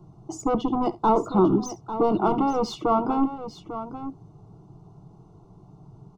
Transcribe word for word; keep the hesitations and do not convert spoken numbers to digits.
legitimate outcomes when under a stronger